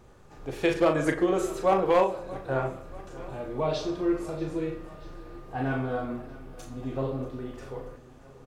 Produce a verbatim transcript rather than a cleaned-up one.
The fifth one is the coolest one of all. Uh, uh, we watch networks, obviously, and I'm um, the development lead for